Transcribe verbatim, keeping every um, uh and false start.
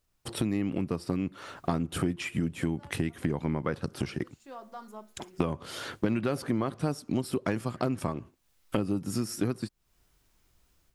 aufzunehmen und das dann an Twitch, YouTube, Kick, wie auch immer weiterzuschicken. So, wenn du das gemacht hast, musst du einfach anfangen. Also das ist, hört sich